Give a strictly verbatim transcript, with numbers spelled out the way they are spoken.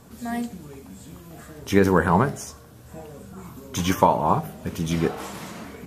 Nine. Did you guys wear helmets? Did you fall off? Like, did you get...